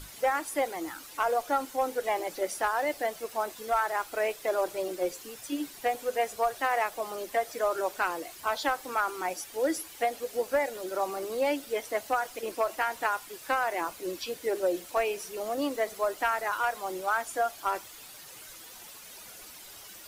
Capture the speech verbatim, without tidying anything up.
De asemenea, alocăm fondurile necesare pentru continuarea proiectelor de investiții, pentru dezvoltarea comunităților locale. Așa cum am mai spus, pentru Guvernul României este foarte importantă aplicarea principiului coeziunii în dezvoltarea armonioasă a